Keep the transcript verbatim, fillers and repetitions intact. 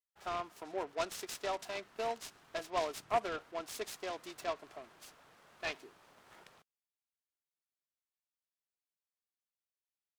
um, for more one sixth scale tank builds, as well as other one sixth scale detail components. Thank you.